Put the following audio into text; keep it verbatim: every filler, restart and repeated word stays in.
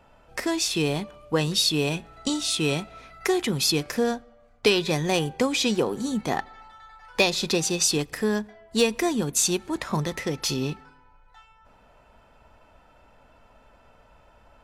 科学、文学、医学，各种学科对人类都是有益的，但是这些学科也各有其不同的特质。